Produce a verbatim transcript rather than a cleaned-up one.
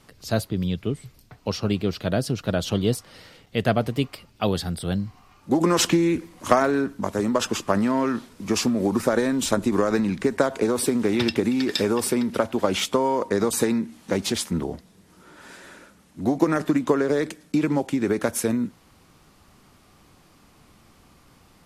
zazpi minutuz, osorik euskaraz, euskaraz soilez, eta batetik hau esan zuen. Guk noski, Gal, Batallón Basko Espainol, Josu Muguruzaren, Santi Broaden hilketak, edozein gehiagikeri, edozein tratu gaizto, edozein gaitzesten dugu. Guk onarturiko legeek irmoki debekatzen